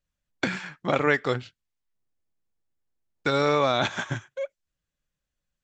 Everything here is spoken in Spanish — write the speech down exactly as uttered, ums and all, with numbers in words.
Marruecos. Toma.